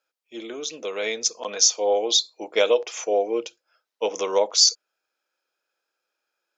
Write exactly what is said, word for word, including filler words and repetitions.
He loosened the reins on his horse, who galloped forward over the rocks